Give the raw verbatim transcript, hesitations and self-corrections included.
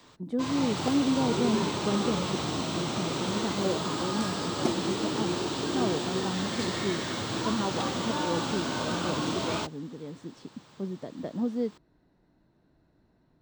你就是刚遇到一件很关键的事情，你可能当下会有很多念头想，就是说，哦，那我刚刚是不是跟他玩，会不会去那个如果发生这件事情，或是等等，或是